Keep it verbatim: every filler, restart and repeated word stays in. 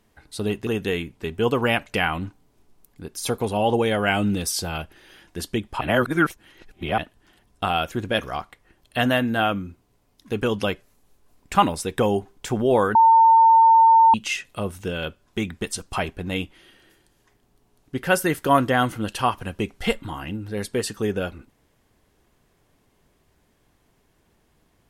So they they they, they build a ramp down that circles all the way around this uh, this big pine yeah, uh, through the bedrock, and then um, they build like tunnels that go toward each of the big bits of pipe, and they because they've gone down from the top in a big pit mine. There's basically the